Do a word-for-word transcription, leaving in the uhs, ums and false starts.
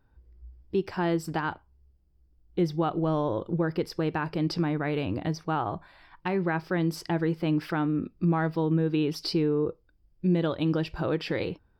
because that is what will work its way back into my writing as well. I reference everything from Marvel movies to Middle English poetry.